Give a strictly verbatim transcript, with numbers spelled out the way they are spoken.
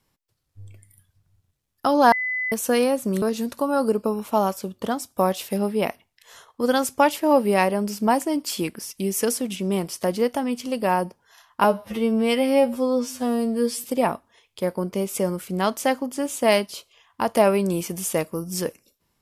Olá, eu sou a Yasmin. Hoje, junto com o meu grupo, eu vou falar sobre transporte ferroviário. O transporte ferroviário é um dos mais antigos e o seu surgimento está diretamente ligado à primeira revolução industrial, que aconteceu no final do século dezessete até o início do século dezoito.